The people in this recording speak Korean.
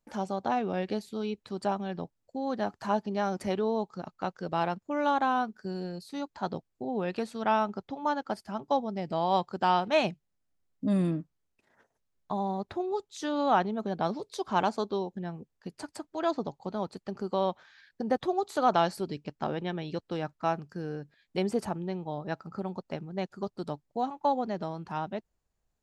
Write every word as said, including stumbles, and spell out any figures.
다섯 알 월계 수잎 두 장을 넣고 그냥 다 그냥 재료 그 아까 그 말한 콜라랑 그 수육 다 넣고 월계수랑 그 통마늘까지 다 한꺼번에 넣어. 그 다음에 음. 어 통후추 아니면 그냥 난 후추 갈아서도 그냥 그 착착 뿌려서 넣거든. 어쨌든 그거 근데 통후추가 나을 수도 있겠다. 왜냐면 이것도 약간 그 냄새 잡는 거 약간 그런 것 때문에 그것도 넣고 한꺼번에 넣은 다음에